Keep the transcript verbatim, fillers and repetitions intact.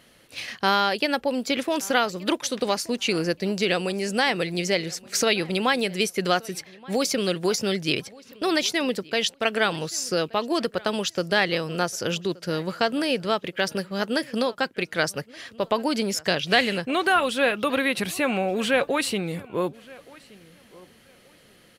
Я напомню телефон сразу. Вдруг что-то у вас случилось за эту неделю, а мы не знаем или не взяли в свое внимание. двести двадцать восемь ноль восемь ноль девять. Ну, начнем мы, конечно, программу с погоды, потому что далее у нас ждут выходные, два прекрасных выходных, но как прекрасных? По погоде не скажешь, да, Лена? Ну да, уже добрый вечер всем, уже осень.